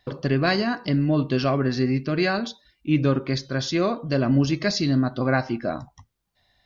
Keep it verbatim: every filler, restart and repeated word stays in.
Treballa en moltes obres editorials i d'orquestració de la música cinematogràfica.